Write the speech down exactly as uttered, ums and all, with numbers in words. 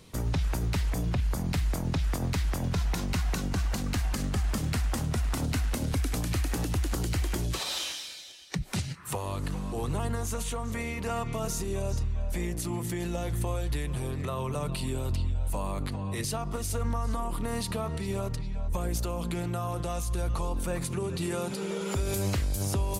Oh nein, es ist schon wieder passiert. Viel zu viel Like, voll den Hüllen blau lackiert. Fuck, ich hab es immer noch nicht kapiert. Weiß doch genau, dass der Kopf explodiert. Will so